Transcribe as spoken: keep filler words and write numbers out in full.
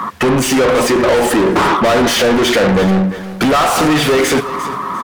Bundesliga passiert auch viel. Meilenstein durch kein Rennen. Blasphemy wechselt